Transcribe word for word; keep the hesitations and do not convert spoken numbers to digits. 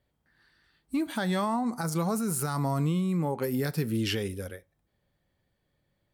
این پیام از لحاظ زمانی موقعیت ویژه‌ای داره.